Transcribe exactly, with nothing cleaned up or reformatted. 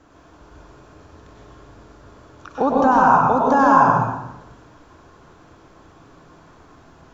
О да, о да!